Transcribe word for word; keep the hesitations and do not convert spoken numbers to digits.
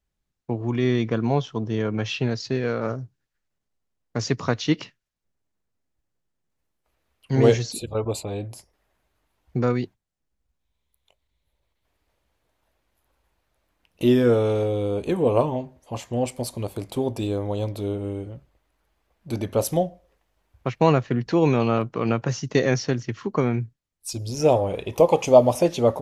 pour rouler également sur des euh, machines assez, euh, assez pratiques. Mais je Ouais, sais, c'est vrai, bah ça aide. bah oui. Et, euh, et voilà, hein. Franchement, je pense qu'on a fait le tour des euh, moyens de, de déplacement. Franchement, on a fait le tour, mais on a, on n'a pas cité un seul. C'est fou quand même. C'est bizarre, ouais. Et toi, quand tu vas à Marseille, tu vas